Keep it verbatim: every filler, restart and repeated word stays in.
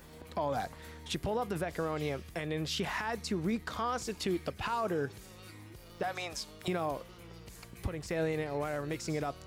all that. She pulled up the Vecuronium, and then she had to reconstitute the powder. That means, you know, putting saline in it or whatever, mixing it up